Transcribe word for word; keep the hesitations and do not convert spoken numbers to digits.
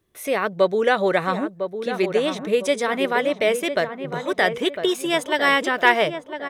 से आग बबूला हो रहा हूँ कि विदेश भेजे जाने वाले पैसे पर बहुत अधिक टी सी एस लगाया जाता है।